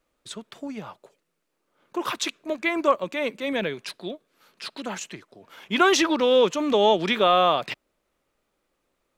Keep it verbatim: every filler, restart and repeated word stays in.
그래서 토의하고, 그리고 같이 뭐 게임도 어, 게임 게임이 아니라 축구 축구도 할 수도 있고, 이런 식으로 좀 더 우리가